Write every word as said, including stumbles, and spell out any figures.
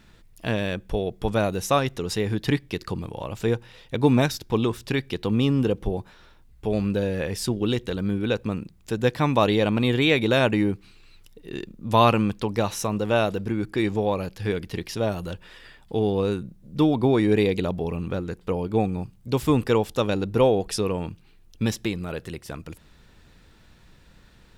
eh, på, på vädersajter och se hur trycket kommer vara. För jag, jag går mest på lufttrycket och mindre på, på om det är soligt eller mulet. Men, för det kan variera, men i regel är det ju varmt och gassande väder brukar ju vara ett högtrycksväder. Och då går ju regelabborren väldigt bra igång. Och då funkar det ofta väldigt bra också då, med spinnare till exempel.